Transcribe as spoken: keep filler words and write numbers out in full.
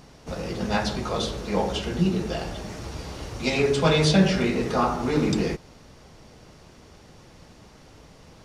played, and that's because the orchestra needed that. Beginning of the twentieth century, it got really big.